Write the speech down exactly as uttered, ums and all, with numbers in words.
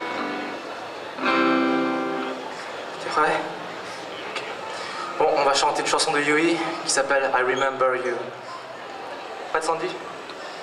T'es prêt? Ok. Bon, on va chanter une chanson de Yui qui s'appelle I Remember You. Pas de Sandy?